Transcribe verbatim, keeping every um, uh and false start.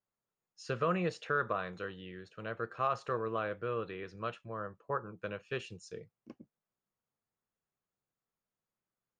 Savonius turbines are used whenever cost or reliability is much more important than efficiency.